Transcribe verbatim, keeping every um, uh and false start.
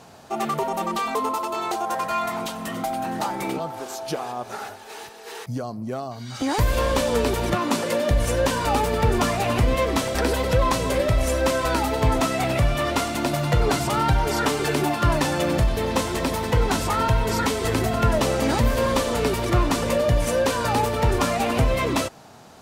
I love this job. Yum, yum.